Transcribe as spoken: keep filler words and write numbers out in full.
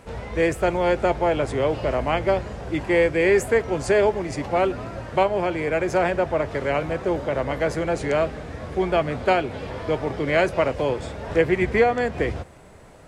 de esta nueva etapa de la ciudad de Bucaramanga y que de este Consejo Municipal vamos a liderar esa agenda para que realmente Bucaramanga sea una ciudad fundamental de oportunidades para todos. Definitivamente.